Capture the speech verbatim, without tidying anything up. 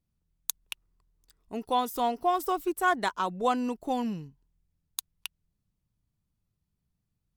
Nkɔnsɔnkɔnsɔn fitaa da aboa no kɔn mu.